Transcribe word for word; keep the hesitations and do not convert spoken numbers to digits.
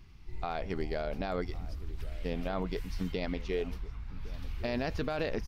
Alright, here we go. Now we're getting, and now we're getting some damage in. And that's about it. It's